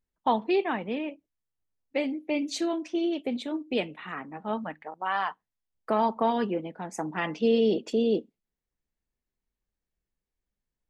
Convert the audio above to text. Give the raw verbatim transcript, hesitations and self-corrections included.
ของพี่หน่อยนี่เป็นเป็นช่วงที่เป็นช่วงเปลี่ยนผ่านนะเพราะเหมือนกับว่าก็ก็อยู่ในความสัมพันธ์ที่ที่